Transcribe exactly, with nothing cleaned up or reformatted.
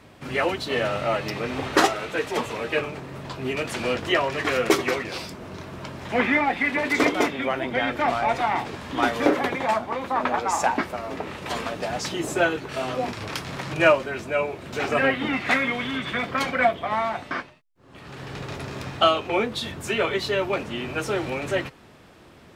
了解呃你们呃在做什么，跟你们怎么钓那个游泳。不行啊，现在这个疫情不可以上船的，疫情太厉害，不能上船了。He said, um, no, there's no, there's other. 疫情有疫情上不了船。呃，我们只只有一些问题，那所以我们在。